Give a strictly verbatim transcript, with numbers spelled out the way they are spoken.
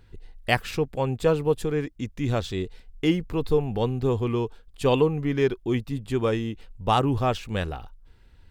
একশো পঞ্চাশ বছরের ইতিহাসে এই প্রথম বন্ধ হল চলন বিলের ঐতিহ্যবাহী বারুহাস মেলা।